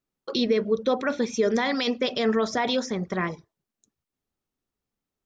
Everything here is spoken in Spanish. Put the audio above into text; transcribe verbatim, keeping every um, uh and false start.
y debutó profesionalmente en Rosario Central.